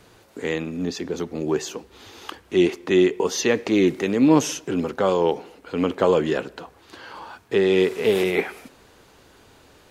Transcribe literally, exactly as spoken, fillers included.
en ese caso con hueso. Este, o sea que tenemos el mercado, el mercado abierto. Eh, eh,